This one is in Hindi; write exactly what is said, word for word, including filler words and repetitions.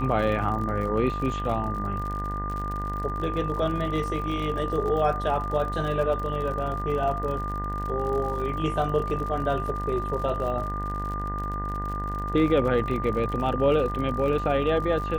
भाई हाँ भाई वही सोच रहा हूँ मैं। कपड़े के दुकान में जैसे कि नहीं तो वो अच्छा आपको अच्छा नहीं लगा तो नहीं लगा, फिर आप वो इडली सांभर की दुकान डाल सकते हैं छोटा सा। ठीक है भाई ठीक है भाई, तुम्हारे बोले तुम्हें बोले सा आइडिया भी अच्छा